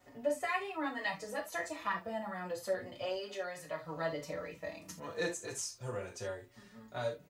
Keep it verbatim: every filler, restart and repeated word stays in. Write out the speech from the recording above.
The sagging around the neck, does that start to happen around a certain age, or is it a hereditary thing? Well, it's it's hereditary. Mm-hmm. uh,